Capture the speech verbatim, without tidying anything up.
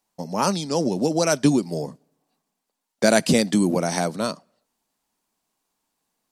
Well, I don't even know what. What would I do it more that I can't do it what I have now?